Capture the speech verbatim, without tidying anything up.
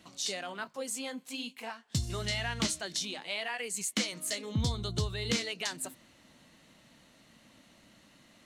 C'era una poesia antica, non era nostalgia, era resistenza in un mondo dove l'eleganza